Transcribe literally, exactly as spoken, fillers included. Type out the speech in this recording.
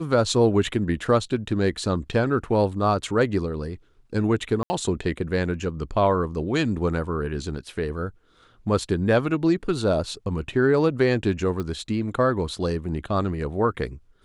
A vessel which can be trusted to make some ten or twelve knots regularly, and which can also take advantage of the power of the wind whenever it is in its favor, must inevitably possess a material advantage over the steam cargo slave in economy of working.